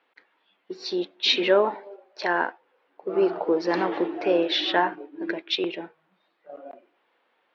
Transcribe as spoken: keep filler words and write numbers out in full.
Icyiciro cya kubikuza no gutesha agaciro